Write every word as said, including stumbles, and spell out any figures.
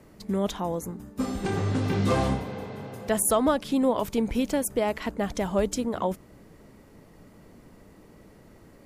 Nordhausen. Das Sommerkino auf dem Petersberg hat nach der heutigen Aufnahme